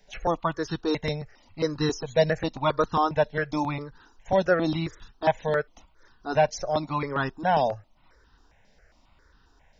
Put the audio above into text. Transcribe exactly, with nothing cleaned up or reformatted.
for participating in this benefit webathon that you're doing for the relief effort uh, that's ongoing right now.